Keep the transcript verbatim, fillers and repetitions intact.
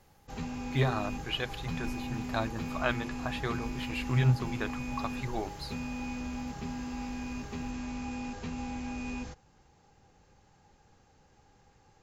Gerhard beschäftigte sich in Italien vor allem mit archäologischen Studien sowie der Topographie Roms.